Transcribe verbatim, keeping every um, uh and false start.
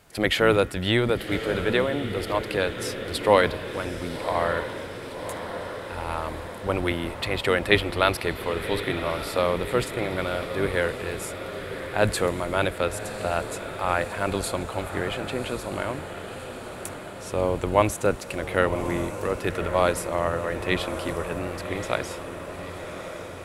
to make sure that the view that we play the video in does not get destroyed when we are um, when we change the orientation to landscape for the full screen mode. So the first thing I'm going to do here is add to my manifest that I handle some configuration changes on my own. So the ones that can occur when we rotate the device are orientation, keyboard hidden, and screen size.